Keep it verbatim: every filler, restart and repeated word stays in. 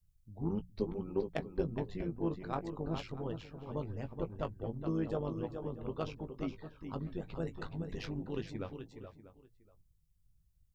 গুরুত্বপূর্ণ একটা নথির উপর কাজ করার সময় আমার ল্যাপটপটা বন্ধ হয়ে যাওয়ার লক্ষণ প্রকাশ করতেই আমি তো একেবারে কাঁদতে শুরু করেছিলাম।